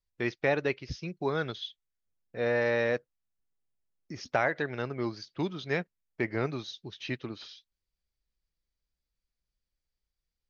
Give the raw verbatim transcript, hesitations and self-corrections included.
Eu espero daqui cinco anos estar terminando meus estudos, né? Pegando os, os títulos